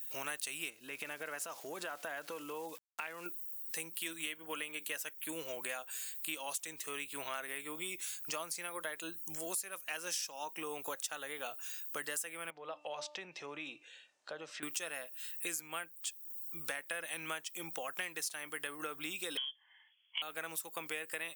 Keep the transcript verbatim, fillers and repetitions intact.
होना चाहिए, लेकिन अगर वैसा हो जाता है तो लोग आई डोंट थिंक कि ये भी बोलेंगे कि ऐसा क्यों हो गया, कि ऑस्टिन थ्योरी क्यों हार गए, क्योंकि जॉन सीना को टाइटल वो सिर्फ एज अ शॉक लोगों को अच्छा लगेगा, बट जैसा कि मैंने बोला ऑस्टिन थ्योरी का जो फ्यूचर है is much better and much important इस टाइम पे डब्ल्यू डब्ल्यू ई के लिए। अगर हम उसको कंपेयर करें